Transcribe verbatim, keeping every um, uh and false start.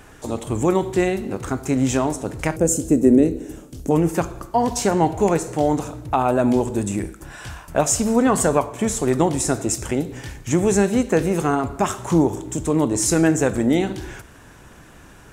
Notre volonté, notre intelligence, notre capacité d'aimer pour nous faire entièrement correspondre à l'amour de Dieu. Alors si vous voulez en savoir plus sur les dons du Saint-Esprit, je vous invite à vivre un parcours tout au long des semaines à venir